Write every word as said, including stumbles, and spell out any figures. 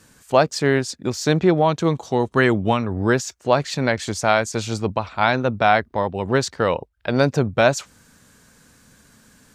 Flexors, you'll simply want to incorporate one wrist flexion exercise such as the behind the back barbell wrist curl. And then to best